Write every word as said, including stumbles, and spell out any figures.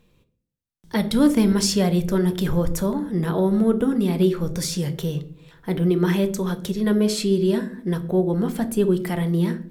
Andũ othe maciarĩtwo na kĩhoto na o mũndũ nĩ arĩ ihoto ciake. Andũ nĩ mahetwo hakiri na meciria na kwoguo mabatiĩ gũikarania